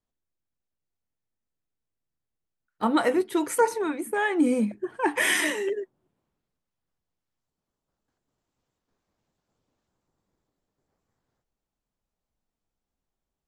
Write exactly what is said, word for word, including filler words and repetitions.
Ama evet çok saçma bir saniye.